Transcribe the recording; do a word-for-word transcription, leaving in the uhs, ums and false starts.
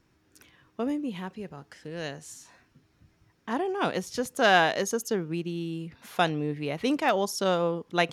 What made me happy about Clueless? I don't know. It's just a it's just a really fun movie. I think I also like